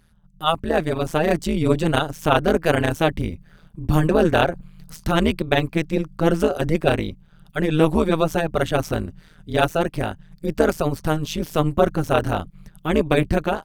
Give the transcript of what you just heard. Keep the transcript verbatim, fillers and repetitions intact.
आपल्या व्यवसायाची योजना सादर करण्यासाठी भांडवलदार, स्थानिक बँकेतील कर्ज अधिकारी आणि लघु व्यवसाय प्रशासन यासारख्या इतर संस्थांशी संपर्क साधा आणि बैठका